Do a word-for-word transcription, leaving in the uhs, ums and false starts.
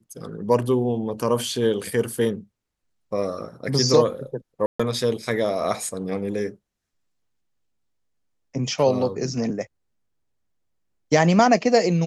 يعني برضو ما تعرفش الخير فين، فأكيد بالظبط ر- كده. ربنا شايل حاجة أحسن يعني ليه. ان ف... شاء الله باذن الله. يعني معنى كده انه